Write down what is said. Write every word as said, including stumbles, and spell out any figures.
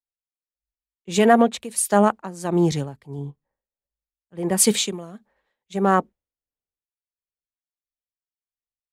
Žena mlčky vstala a zamířila k ní. Linda si všimla, že má